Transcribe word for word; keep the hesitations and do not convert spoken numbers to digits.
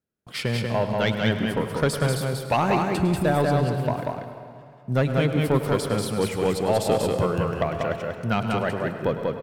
of Nightmare Before Christmas by two thousand five. Nightmare Before Christmas, which was also a Burden project, not directly, but, but